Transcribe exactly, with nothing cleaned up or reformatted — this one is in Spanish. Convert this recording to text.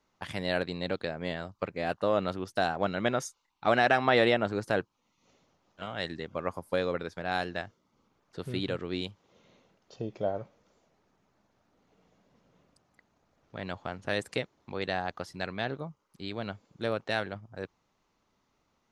a generar dinero que da miedo, porque a todos nos gusta, bueno, al menos a una gran mayoría nos gusta el, ¿no? El de rojo fuego, verde esmeralda, zafiro, Ujú. rubí. Sí, claro. Bueno, Juan, ¿sabes qué? Voy a ir a cocinarme algo y bueno, luego te hablo.